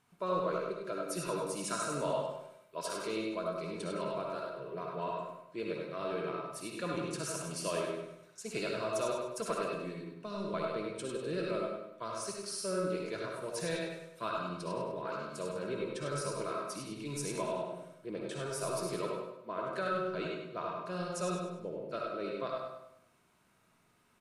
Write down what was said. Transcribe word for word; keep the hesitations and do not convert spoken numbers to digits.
包圍逼近之後自殺身亡。洛杉磯郡警長羅伯特·勞勒話：呢一名亞裔男子今年七十二歲。星期日下晝，執法人員包圍並進入咗一輛白色雙型嘅客貨車，發現咗懷疑就係呢名槍手嘅男子已經死亡。呢名槍手星期六晚間喺南加州蒙特利北